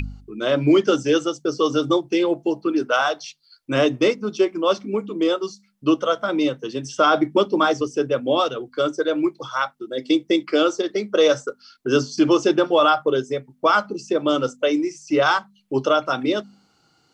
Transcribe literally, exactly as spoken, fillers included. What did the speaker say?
né? Muitas vezes as pessoas às vezes, não têm oportunidade, né, nem do diagnóstico, muito menos do tratamento. A gente sabe, quanto mais você demora, o câncer é muito rápido, né? Quem tem câncer tem pressa. Às vezes, se você demorar, por exemplo, quatro semanas para iniciar o tratamento,